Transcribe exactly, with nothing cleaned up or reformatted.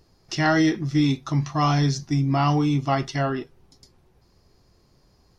Vicariate V comprised the Maui Vicariate.